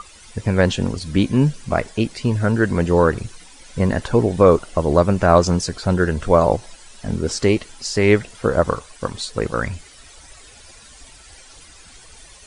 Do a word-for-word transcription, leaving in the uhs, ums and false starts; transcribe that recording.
The convention was beaten by eighteen hundred majority in a total vote of eleven thousand six hundred twelve, and the state saved forever from slavery.